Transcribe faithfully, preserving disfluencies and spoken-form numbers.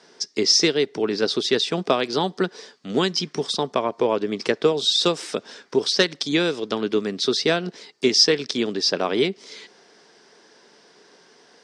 est serré pour les associations, par exemple, moins dix pour cent par rapport à deux mille quatorze, sauf pour celles qui œuvrent dans le domaine social et celles qui ont des salariés.